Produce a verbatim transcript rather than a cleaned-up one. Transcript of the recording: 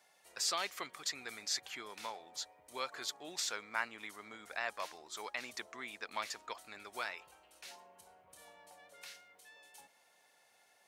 Aside from putting them in secure molds, workers also manually remove air bubbles or any debris that might have gotten in the way.